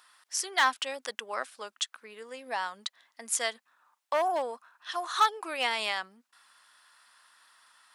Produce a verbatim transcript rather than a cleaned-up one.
Soon after, the dwarf looked greedily round and said, "Oh, how hungry I am!"